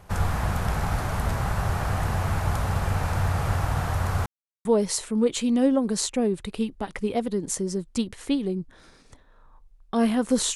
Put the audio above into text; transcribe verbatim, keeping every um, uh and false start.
Voice from which he no longer strove to keep back the evidences of deep feeling. I have the